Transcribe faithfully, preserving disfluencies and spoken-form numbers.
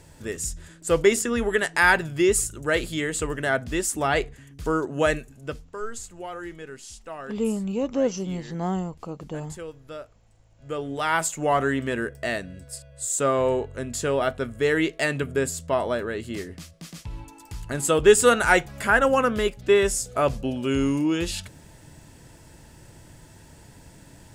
this. So basically we're gonna add this right here. So we're gonna add this light for when the first water emitter starts. Блин, я даже не знаю когда. Until the the last water emitter ends. So until at the very end of this spotlight right here. And so this one, I kind of want to make this a bluish